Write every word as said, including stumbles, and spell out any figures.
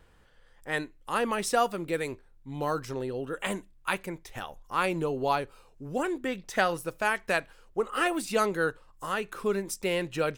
And I myself am getting marginally older, and I can tell. I know why. One big tell is the fact that when I was younger, I couldn't stand Judge